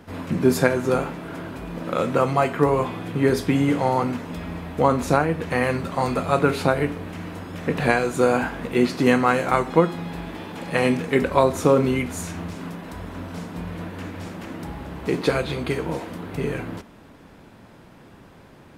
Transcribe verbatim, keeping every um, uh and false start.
This has a, uh, the micro U S B on one side, and on the other side it has a H D M I output, and it also needs a charging cable here.